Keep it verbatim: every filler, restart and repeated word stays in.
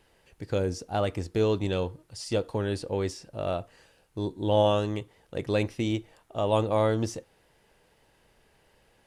because I like his build. You know, Siak corners always uh, long, like lengthy, uh, long arms.